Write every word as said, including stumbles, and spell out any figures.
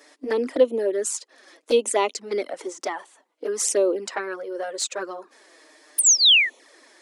None could have noticed the exact minute of his death. It was so entirely without a struggle.